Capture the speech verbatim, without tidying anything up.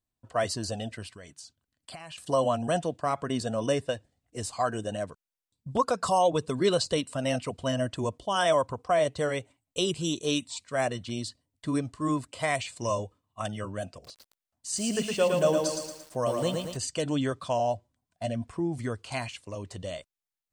prices and interest rates. Cash flow on rental properties in Olathe is harder than ever. Book a call with the Real Estate Financial Planner to apply our proprietary eighty-eight strategies to improve cash flow on your rentals. See the show notes for a link to schedule your call and improve your cash flow today.